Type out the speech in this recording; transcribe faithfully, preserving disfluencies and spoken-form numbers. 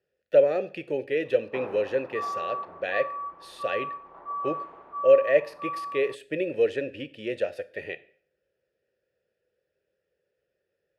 تمام ککوں کے jumping version کے ساتھ بیک، سائڈ، ہک اور ایکس ککس کے اسپننگ ورژن بھی کیے جا سکتے ہیں۔